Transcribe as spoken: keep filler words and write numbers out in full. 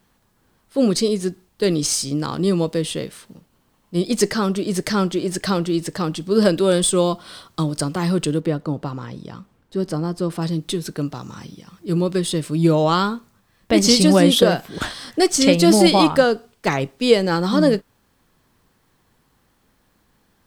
父母亲一直对你洗脑，你有没有被说服？你一直抗拒一直抗拒一直抗拒一直抗拒，不是很多人说、呃、我长大以后绝对不要跟我爸妈一样，结果长大之后发现就是跟爸妈一样，有没有被说服？有啊，被行为说服，那其实就是一个改变啊。然后那个、嗯